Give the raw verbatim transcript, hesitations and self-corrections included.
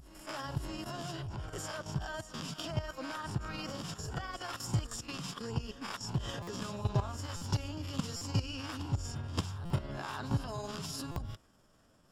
It's up to us to be careful not to breathe in. Back up six feet, please. Cause no one wants this stinking disease. I know it's super.